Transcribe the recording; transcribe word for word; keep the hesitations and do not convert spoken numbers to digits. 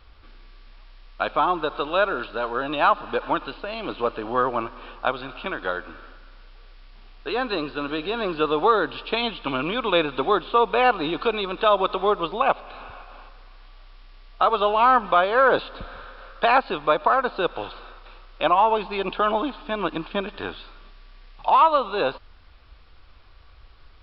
I found that the letters that were in the alphabet weren't the same as what they were when I was in kindergarten. The endings and the beginnings of the words changed them and mutilated the words so badly you couldn't even tell what the word was left. I was alarmed by aorist, passive by participles, and always the internal infinitives. All of this